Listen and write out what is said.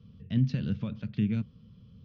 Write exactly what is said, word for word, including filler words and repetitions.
antallet af folk, der klikker